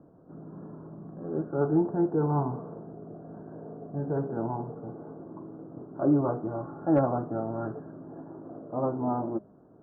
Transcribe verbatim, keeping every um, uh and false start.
So it didn't take that long. It didn't take that long. So how you like y'all? How y'all like y'all rice? I like mine with